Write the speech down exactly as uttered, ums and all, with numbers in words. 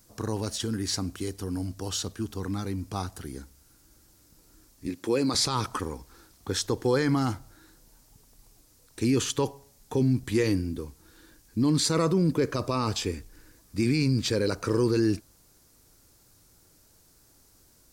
l'approvazione di San Pietro non possa più tornare in patria. Il poema sacro, questo poema che io sto compiendo, non sarà dunque capace di vincere la crudeltà